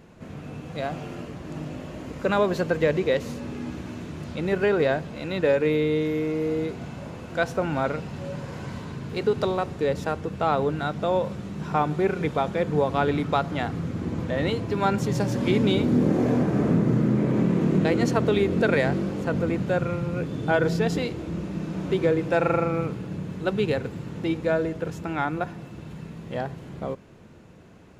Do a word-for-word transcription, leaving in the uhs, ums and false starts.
Ya. Kenapa bisa terjadi, guys? Ini real ya. Ini dari customer itu telat, guys, satu tahun atau hampir dipakai dua kali lipatnya. Dan ini cuman sisa segini. Kayaknya satu liter ya. Satu liter harusnya sih tiga liter lebih, kan? Tiga liter setengahan lah. Ya, kalau